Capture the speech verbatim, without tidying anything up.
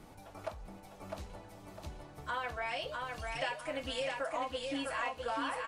Alright, alright. That's gonna be it for all the keys I've got.